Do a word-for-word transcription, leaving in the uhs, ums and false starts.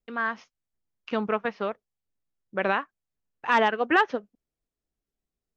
más que un profesor, ¿verdad? A largo plazo.